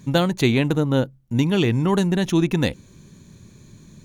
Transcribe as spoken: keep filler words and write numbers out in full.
എന്താണ് ചെയ്യേണ്ടതെന്ന് നിങ്ങൾ എന്നോട് എന്തിനാ ചോദിക്കുന്നേ?